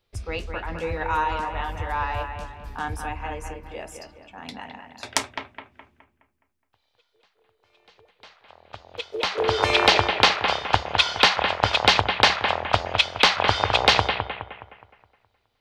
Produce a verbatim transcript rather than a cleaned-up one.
It's great for under your eye and around your eye, um, so I highly suggest trying that out.